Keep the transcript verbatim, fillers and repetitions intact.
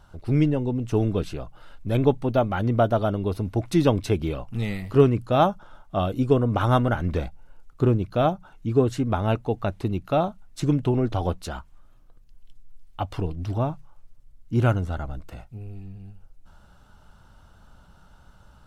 국민연금은 좋은 것이요. 낸 것보다 많이 받아가는 것은 복지 정책이요. 네. 그러니까 어, 이거는 망하면 안 돼. 그러니까 이것이 망할 것 같으니까 지금 돈을 더 걷자. 앞으로 누가? 일하는 사람한테. 음.